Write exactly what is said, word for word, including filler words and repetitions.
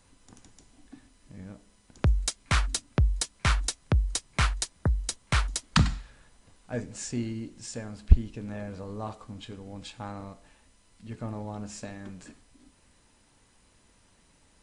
Ja. I can see the sounds peaking there. There's a lot coming through the one channel. You're going to want to sound